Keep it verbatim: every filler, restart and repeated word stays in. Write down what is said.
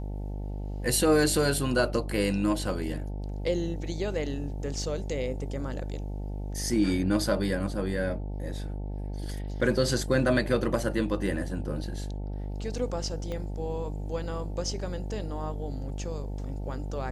Eso, eso es un dato que no sabía. El brillo del, del sol te, te quema la piel. Sí, no sabía, no sabía eso. Pero entonces cuéntame qué otro pasatiempo tienes entonces. ¿Qué otro pasatiempo? Bueno, básicamente no hago mucho en cuanto a